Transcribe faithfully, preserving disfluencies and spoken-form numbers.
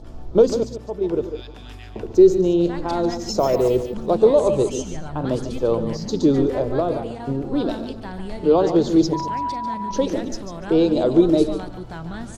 Most of us probably would have heard by now, but Disney has decided, like a lot of its animated films, to do a live-action remake. Mulan is most recent treatment, being a remake